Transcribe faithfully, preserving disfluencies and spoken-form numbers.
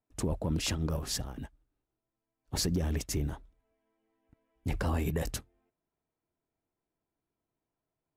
tu kwa mshangao sana. Usijali tena. Ni kawaida tu.